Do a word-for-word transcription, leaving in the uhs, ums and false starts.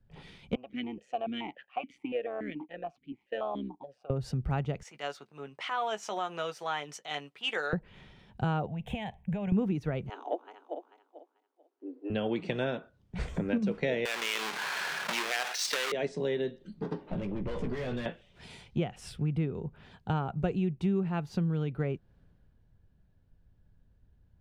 independent cinema at Heights Theater and M S P Film, also some projects he does with Moon Palace along those lines. And Peter, uh, we can't go to movies right now. No, we cannot. And that's okay. I mean, you have to stay isolated. I think we both agree on that. Yes, we do. Uh, but you do have some really great